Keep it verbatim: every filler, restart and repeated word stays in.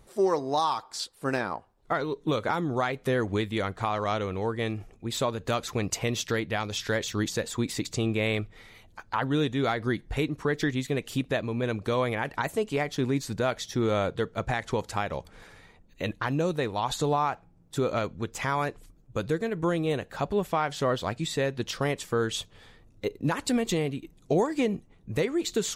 four locks for now. All right, look, I'm right there with you on Colorado and Oregon. We saw the Ducks win ten straight down the stretch to reach that Sweet sixteen game. I really do. I agree. Peyton Pritchard, he's going to keep that momentum going, and I, I think he actually leads the Ducks to a, their, a Pac twelve title. And I know they lost a lot to uh, with talent, but they're going to bring in a couple of five stars, like you said, the transfers. Not to mention, Andy, Oregon, they reached the